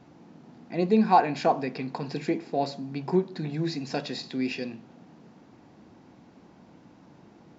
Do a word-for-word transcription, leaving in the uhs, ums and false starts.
Anything hard and sharp that can concentrate force would be good to use in such a situation.